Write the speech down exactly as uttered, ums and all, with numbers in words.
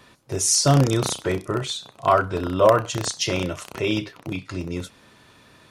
The Sun newspapers are the largest chain of paid weekly newspapers.